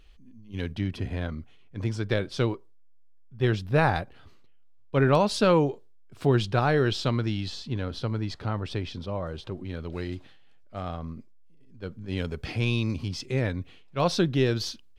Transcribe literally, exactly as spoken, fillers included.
you know, do to him and things like that. So there's that, but it also, for as dire as some of these, you know, some of these conversations are as to, you know, the way, um, the, you know, the pain he's in, it also gives,